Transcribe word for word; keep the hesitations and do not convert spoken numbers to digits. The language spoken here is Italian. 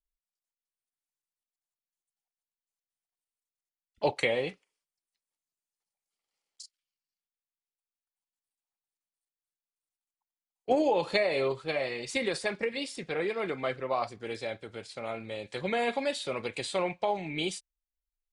Ok, uh, ok, ok. Sì, li ho sempre visti, però io non li ho mai provati, per esempio, personalmente. Come, come sono? Perché sono un po' un misto.